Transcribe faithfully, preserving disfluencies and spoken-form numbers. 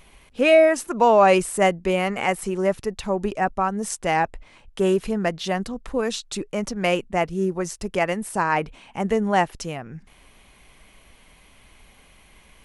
"Here's the boy," said Ben as he lifted Toby up on the step, gave him a gentle push to intimate that he was to get inside, and then left him.